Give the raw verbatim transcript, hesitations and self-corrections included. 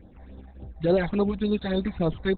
যারা এখনো পর্যন্ত চ্যানেলটি সাবস্ক্রাইব